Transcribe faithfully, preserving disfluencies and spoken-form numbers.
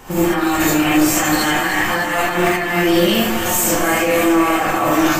Muhammad Nusantara, harapan kami sebagai penolak Allah